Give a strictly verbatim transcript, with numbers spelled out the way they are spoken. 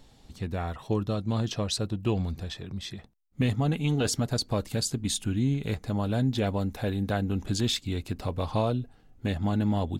که در خرداد ماه چهارصد و دو منتشر میشه. مهمان این قسمت از پادکست بیستوری احتمالاً جوانترین دندون پزشکیه که تا به حال مهمان ما بوده.